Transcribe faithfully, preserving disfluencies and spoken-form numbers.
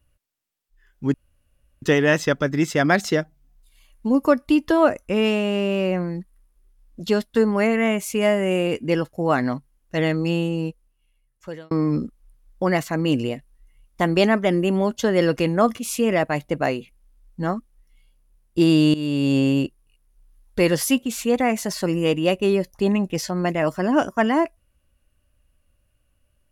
Muchas gracias, Patricia. Marcia. Muy cortito, eh, yo estoy muy agradecida de, de los cubanos. Para mí fueron una familia. También aprendí mucho de lo que no quisiera para este país, ¿no? Y, pero sí quisiera esa solidaridad que ellos tienen, que son maravillosas. Ojalá, ojalá